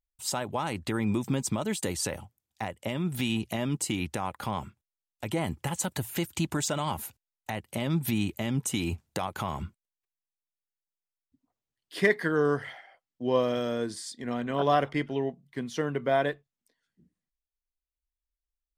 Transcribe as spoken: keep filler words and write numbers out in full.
site-wide during Movement's Mother's Day sale at M V M T dot com. Again, that's up to fifty percent off at M V M T dot com. Kicker was, you know, I know a lot of people are concerned about it.